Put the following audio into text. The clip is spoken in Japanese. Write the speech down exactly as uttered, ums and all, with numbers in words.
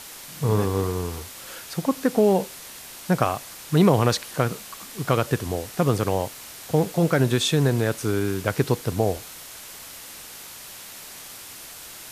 うん、そこってこうなんか今お話聞か伺ってても多分その今回のじゅっしゅうねんのやつだけ撮っても